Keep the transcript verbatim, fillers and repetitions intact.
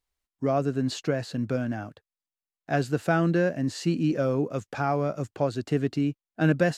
rather than stress and burnout. As the founder and C E O of Power of Positivity and a best